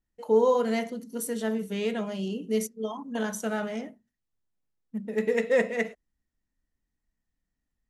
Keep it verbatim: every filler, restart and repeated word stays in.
Cor, né? Tudo que vocês já viveram aí nesse longo relacionamento.